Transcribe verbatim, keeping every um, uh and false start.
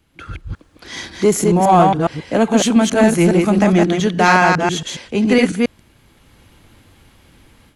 Desse modo, ela costuma trazer levantamento de dados, entrevistas,